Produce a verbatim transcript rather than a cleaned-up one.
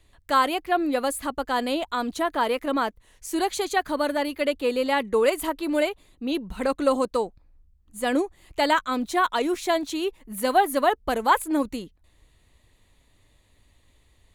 कार्यक्रम व्यवस्थापकाने आमच्या कार्यक्रमात सुरक्षेच्या खबरदारीकडे केलेल्या डोळेझाकीमुळे मी भडकलो होतो. जणू त्याला आमच्या आयुष्यांची जवळजवळ पर्वाच नव्हती!